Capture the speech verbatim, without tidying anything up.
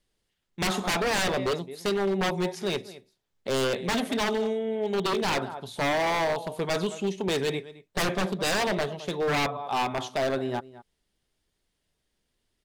machucado ela, mesmo sendo um movimentos lentos. É, mas no final não, não deu em nada, tipo, só, só foi mais um susto mesmo. Ele caiu perto dela, mas não chegou a, a machucar ela nem nada.